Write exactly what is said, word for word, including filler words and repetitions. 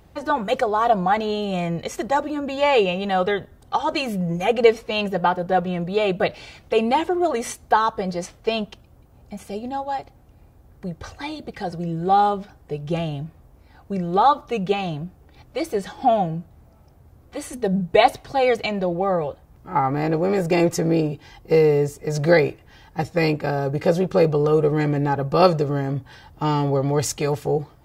guys don't make a lot of money, and it's the W N B A, and you know, there all these negative things about the W N B A, but they never really stop and just think and say, you know what? We play because we love the game. We love the game. This is home. This is the best players in the world. Oh man, the women's game to me is is great. I think uh, because we play below the rim and not above the rim, um, we're more skillful.